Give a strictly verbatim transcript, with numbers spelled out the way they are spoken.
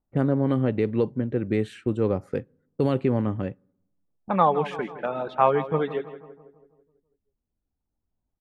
এখানে মনে হয় ডেভেলপমেন্টের বেশ সুযোগ আছে। তোমার কি মনে হয়? না না, অবশ্যই আহ, স্বাভাবিকভাবে যে